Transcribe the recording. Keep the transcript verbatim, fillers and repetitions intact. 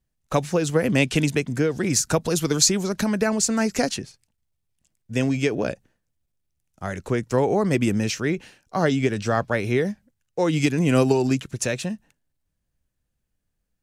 A couple plays where, hey, man, Kenny's making good reads. A couple plays where the receivers are coming down with some nice catches. Then we get what? All right, a quick throw or maybe a misread. All right, you get a drop right here. Or you get, you know, a little leaky protection.